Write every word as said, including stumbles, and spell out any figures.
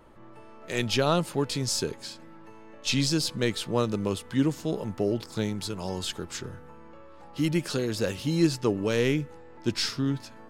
In John fourteen six, Jesus makes one of the most beautiful and bold claims in all of Scripture. He declares that he is the way, the truth,